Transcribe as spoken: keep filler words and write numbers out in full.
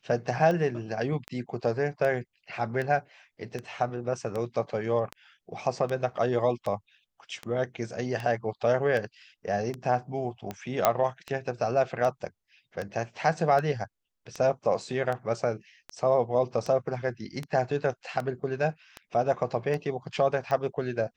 فأنت هل العيوب دي كنت هتقدر تتحمّلها؟ أنت تتحمّل مثلًا لو أنت طيار وحصل منّك أي غلطة، ما كنتش مركّز أي حاجة والطيارة وقعت، يعني أنت هتموت وفي أرواح كتير أنت متعلقة في رقبتك، فأنت هتتحاسب عليها بسبب تقصيرك مثلًا، سبب غلطة، سبب كل الحاجات دي، أنت هتقدر تتحمّل كل ده؟ فأنا كطبيعتي ما كنتش هاقدر أتحمّل كل ده.